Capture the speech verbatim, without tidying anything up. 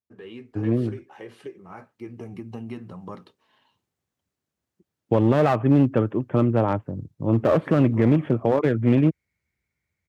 بعيد إمم. هيفرق هيفرق معاك جدًا، جدًا، جدًا برضه. والله العظيم أنت بتقول كلام زي العسل، وأنت أصلًا أكيد الجميل طبعًا. في الحوار يا زميلي